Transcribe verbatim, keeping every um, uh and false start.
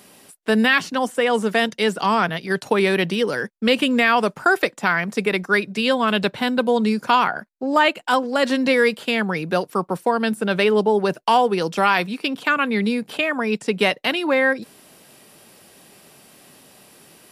The national sales event is on at your Toyota dealer, making now the perfect time to get a great deal on a dependable new car. Like a legendary Camry built for performance and available with all-wheel drive, you can count on your new Camry to get anywhere